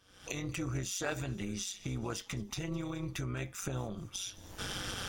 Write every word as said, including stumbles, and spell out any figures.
Into his seventies, he was continuing to make films.